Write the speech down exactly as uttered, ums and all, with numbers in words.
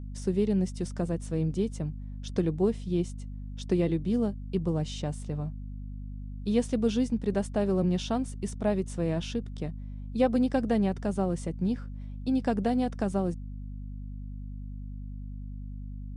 с уверенностью сказать своим детям, что любовь есть, что я любила и была счастлива. Если бы жизнь предоставила мне шанс исправить свои ошибки, я бы никогда не отказалась от них и никогда не отказалась